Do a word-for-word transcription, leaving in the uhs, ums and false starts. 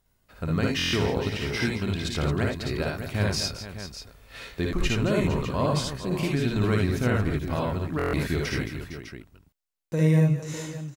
and make sure that your treatment is directed at the cancer. They put your name on the mask and keep it in the radiotherapy department ready for your treatment. They, um,